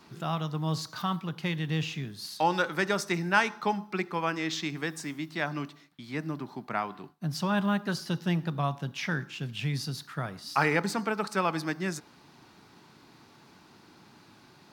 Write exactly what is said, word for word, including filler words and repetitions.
Out of the most complicated issues. On vedel z tých najkomplikovanejších vecí vytiahnuť jednoduchú pravdu. And so I'd like us to think about the church of Jesus Christ. A ja by som preto chcel, aby sme dnes